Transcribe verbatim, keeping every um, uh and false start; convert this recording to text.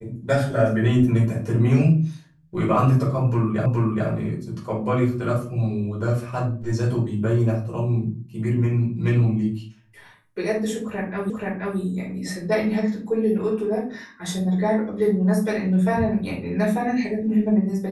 داخله بنيه ان انت هترميهم، ويبقى عندك تقبل تقبل يعني تتقبلي اختلافهم، وده في حد ذاته بيبين احترام كبير من منهم ليكي. بجد شكرا قوي، شكرا قوي، يعني صدقني هكتب كل اللي قلته ده عشان نرجع له قبل المناسبة، لأنه فعلا يعني إنها فعلا حاجات مهمة بالنسبة